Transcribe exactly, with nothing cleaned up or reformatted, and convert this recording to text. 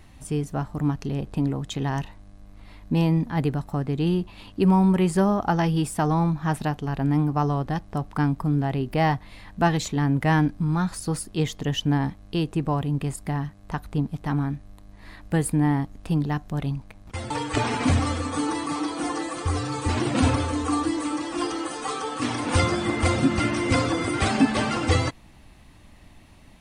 Aziz va hurmatli tinglovchilar, men Adiba Qodiriy Imom Rizo alayhissalom hazratlarining valodat topgan kunlariga bag'ishlangan maxsus eshittirishni e'tiboringizga taqdim etaman. Bizni tinglab boring.